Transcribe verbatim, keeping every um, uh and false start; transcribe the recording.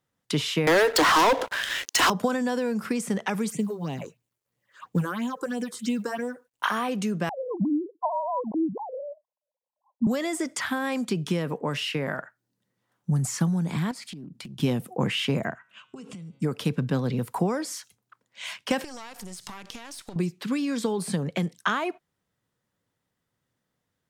to share, to help, to help one another increase in every single way. When I help another to do better, I do better. When is it time to give or share? When someone asks you to give or share, within your capability, of course. Kefi Life, this podcast, will be three years old soon, and I